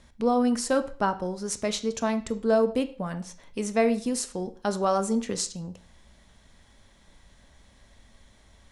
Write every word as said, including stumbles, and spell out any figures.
Blowing soap bubbles, especially trying to blow big ones, is very useful as well as interesting.